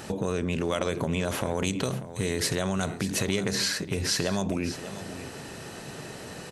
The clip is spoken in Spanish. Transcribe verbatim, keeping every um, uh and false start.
un poco de mi lugar de comida favorito. Eh, se llama una pizzería que se, eh, se llama Bul